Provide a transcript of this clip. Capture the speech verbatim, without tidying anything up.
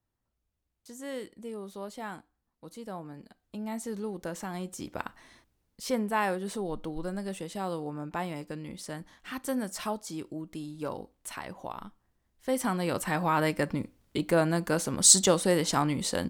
就是例如说像我记得我们应该是录的上一集吧，现在就是我读的那个学校的我们班有一个女生，她真的超级无敌有才华，非常的有才华的一个女一个那个什么十九岁的小女生，